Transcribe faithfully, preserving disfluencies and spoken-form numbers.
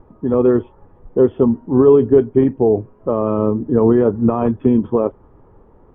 you know, there's there's some really good people. Um, you know, we had nine teams left.